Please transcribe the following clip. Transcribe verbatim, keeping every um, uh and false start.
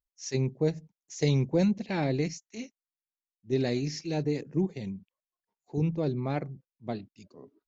Se encue- se encuentra al este de la isla de Rügen, junto al mar Báltico.